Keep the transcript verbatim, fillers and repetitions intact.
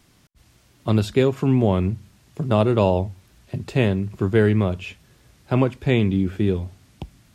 On a scale from one, for not at all, and ten, for very much, how much pain do you feel?